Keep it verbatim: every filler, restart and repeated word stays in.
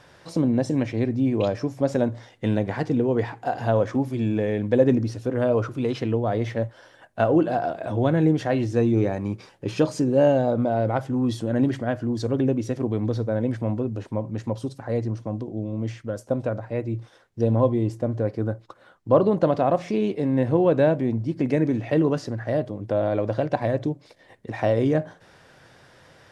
شخص من الناس المشاهير دي، واشوف مثلا النجاحات اللي هو بيحققها، واشوف ال- البلاد اللي بيسافرها، واشوف العيشه اللي هو عايشها، اقول أ- أ- هو انا ليه مش عايش زيه يعني؟ الشخص ده ما- معاه فلوس وانا ليه مش معايا فلوس؟ الراجل ده بيسافر وبينبسط، انا ليه مش منب- مش م- مش مبسوط في حياتي، مش منب- ومش بستمتع بحياتي زي ما هو بيستمتع كده؟ برضه انت ما تعرفش ان هو ده بيديك الجانب الحلو بس من حياته. انت لو دخلت حياته الحقيقيه